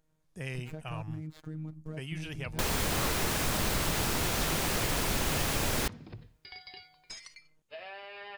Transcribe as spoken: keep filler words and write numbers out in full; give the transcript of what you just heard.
they um they usually have like,